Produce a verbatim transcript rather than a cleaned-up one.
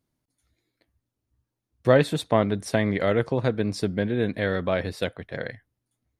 Bryce responded saying the article had been submitted in error by his secretary.